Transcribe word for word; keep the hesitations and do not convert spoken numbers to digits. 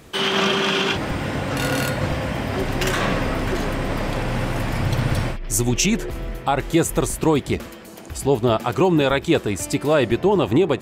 Звучит оркестр стройки. Словно огромная ракета из стекла и бетона в небо